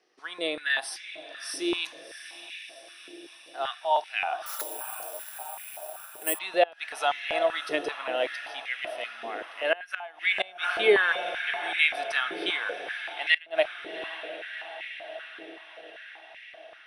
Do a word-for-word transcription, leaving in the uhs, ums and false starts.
rename this C uh, all path. And I do that because I'm anal retentive and I like to keep everything marked. And as I rename it here, it renames it down here. And then I'm going to